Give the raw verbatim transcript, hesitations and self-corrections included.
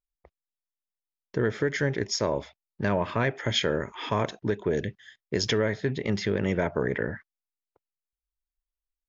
The refrigerant itself, now a high-pressure, hot liquid, is directed into an evaporator.